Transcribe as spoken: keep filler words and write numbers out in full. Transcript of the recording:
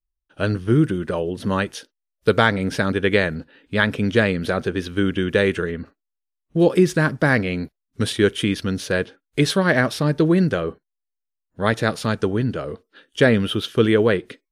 And voodoo dolls might... The banging sounded again, yanking James out of his voodoo daydream. "What is that banging?" Monsieur Cheeseman said. "It's right outside the window." Right outside the window? James was fully awake.